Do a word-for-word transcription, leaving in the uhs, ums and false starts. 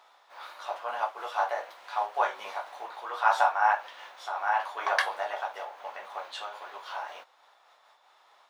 ขอโทษนะครับคุณลูกค้าแต่เขาป่วยจริงครับคุณคุณลูกค้าสามารถสามารถคุยกับผมได้เลยครับเดี๋ยวผมเป็นคนช่วยคุณลูกค้า